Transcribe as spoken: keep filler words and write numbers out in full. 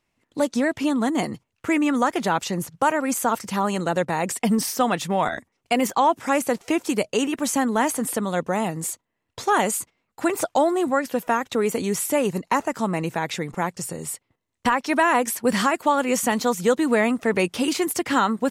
Like European linen, premium luggage options, buttery soft Italian leather bags, and so much more. And is all priced at fifty to eighty percent less than similar brands. Plus, Quince only works with factories that use safe and ethical manufacturing practices. Pack your bags with high-quality essentials you'll be wearing for vacations to come with